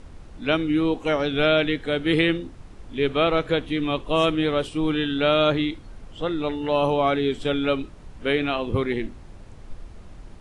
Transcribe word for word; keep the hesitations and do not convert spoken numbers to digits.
لم يوقع ذلك بهم لبركة مقام رسول الله صلى الله عليه وسلم بين أظهرهم.